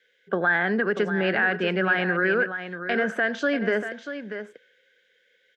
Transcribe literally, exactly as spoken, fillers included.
blend, which blend, is made out of dandelion root. Dandelion root. And essentially and this, essentially this